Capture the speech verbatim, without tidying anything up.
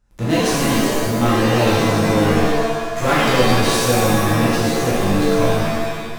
The next thing the man laid on the board, dragged over the stone and met his foot on his collar.